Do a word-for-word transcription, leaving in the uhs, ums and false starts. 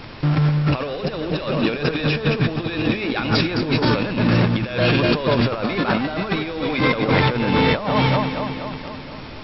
바로 어제 오전 연애설이 최초 보도된 뒤 양측의 소속사는 이달 초부터 두 사람이 만남을 이어오고 있다고 밝혔는데요.